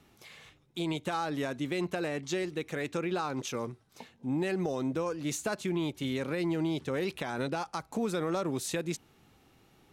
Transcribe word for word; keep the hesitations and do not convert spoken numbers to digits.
In Italia diventa legge il decreto rilancio. Nel mondo, gli Stati Uniti, il Regno Unito e il Canada accusano la Russia di